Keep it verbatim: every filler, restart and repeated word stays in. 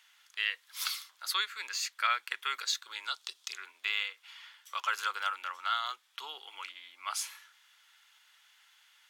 そういう風な仕掛けというか仕組みになっていってるんで分かりづらくなるんだろうなと思います。